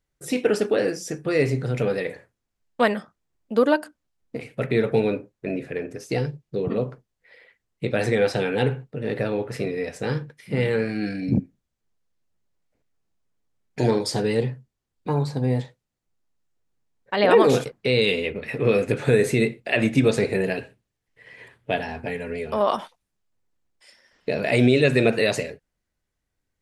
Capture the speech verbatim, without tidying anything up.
Sí, pero se puede, se puede decir que es otra materia. Bueno, Durlac. Eh, porque yo lo pongo en, en diferentes, ¿ya? Mm, Double. Y parece que me vas a ganar, porque me he quedado un poco sin ideas, ¿ah? mm. Em, vamos a ver, vamos a ver. Vale, Bueno, vamos. eh, bueno, te puedo decir aditivos en general para, para el hormigón. Oh, Hay miles de materias, o sea,